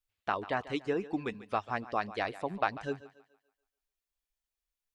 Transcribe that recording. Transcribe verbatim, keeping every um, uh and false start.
tạo ra thế giới của mình và hoàn toàn giải phóng bản thân.